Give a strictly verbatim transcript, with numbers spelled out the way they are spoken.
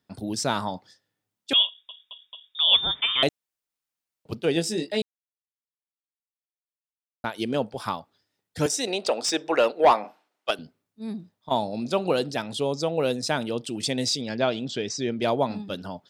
菩萨哈，就不对，就是哎，啊也没有不好，可是你总是不能忘本。嗯，哦，我们中国人讲说，中国人像有祖先的信仰叫饮水思源，不要忘本哦。嗯、